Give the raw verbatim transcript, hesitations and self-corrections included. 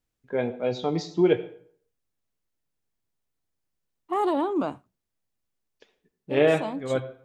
Parece uma mistura. Caramba! É, eu,